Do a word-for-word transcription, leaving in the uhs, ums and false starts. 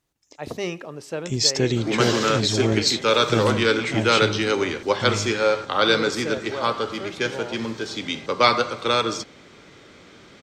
He studied حكومتنا بسلك الإطارات العليا للإدارة الجهوية وحرصها على مزيد الإحاطة بكافة منتسبيه، فبعد إقرار